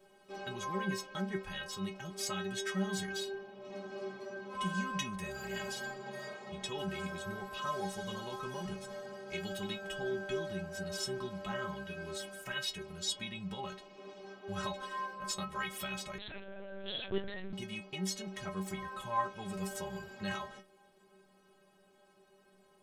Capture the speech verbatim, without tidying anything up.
and was wearing his underpants on the outside of his trousers. "What do you do then?" I asked. He told me he was more powerful than a locomotive, able to leap tall buildings in a single bound, and was faster than a speeding bullet. "Well, that's not very fast," I said. "Give you instant cover for your car over the phone. Now,